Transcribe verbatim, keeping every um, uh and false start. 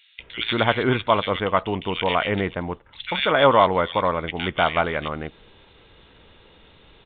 kyllähän se Yhdysvallat on se, joka tuntuu tuolla eniten, mutta onko siellä euroalueen koroilla niin kuin mitään väliä noin? Niin?